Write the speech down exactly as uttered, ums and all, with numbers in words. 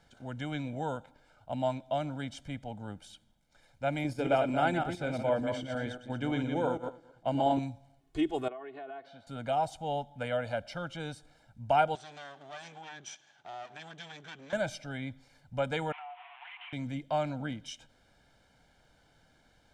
we're doing work among unreached people groups. That means that about ninety percent of our missionaries were doing work among people that already had access to the gospel, they already had churches, Bibles in their language, uh, they were doing good ministry, but they were not reaching the unreached.